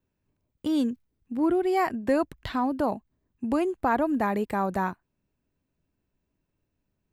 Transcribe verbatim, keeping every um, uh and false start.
ᱤᱧ ᱵᱩᱨᱩ ᱨᱮᱭᱟᱜ ᱫᱟᱹᱵᱽ ᱴᱷᱟᱶ ᱫᱚ ᱵᱟᱹᱧ ᱯᱟᱨᱚᱢ ᱫᱟᱲᱮ ᱠᱟᱣᱫᱟ ᱾